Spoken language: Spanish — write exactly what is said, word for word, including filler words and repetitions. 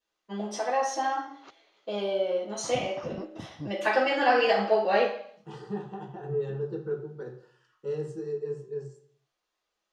Mucha grasa, eh, no sé, me está cambiando la vida un poco ahí. Mira, no te preocupes. Es, es, es